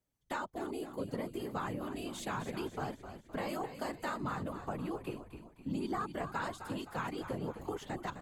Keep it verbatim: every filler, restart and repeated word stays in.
ટાપુની કુદરતી વાયુની શારડી પર પ્રયોગ કરતા માલુમ પડ્યું કે લીલા પ્રકાશથી કારીગરો ખુશ હતા.